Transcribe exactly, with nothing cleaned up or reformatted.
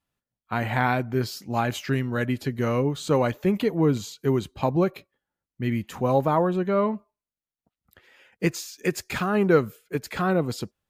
I had this live stream ready to go. So I think it was it was public maybe twelve hours ago. It's it's kind of it's kind of a